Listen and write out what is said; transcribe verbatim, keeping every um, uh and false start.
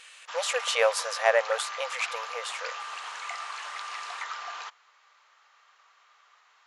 Mister Chills has had a most interesting history.